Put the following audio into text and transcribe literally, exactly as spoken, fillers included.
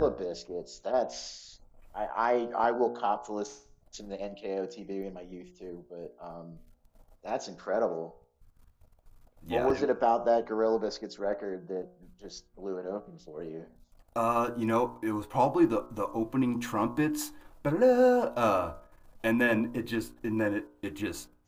biscuits. That's I, I I will cop to listen to N K O T B in my youth too, but um, that's incredible. Yeah. What was it about that Gorilla Biscuits record that just blew it open for you? Uh, you know, it was probably the, the opening trumpets, uh, and then it just and then it, it just